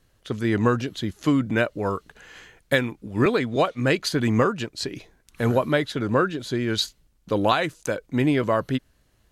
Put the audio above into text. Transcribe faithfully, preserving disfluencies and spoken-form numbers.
of the emergency food network. And really what makes it emergency and what makes it emergency is the life that many of our people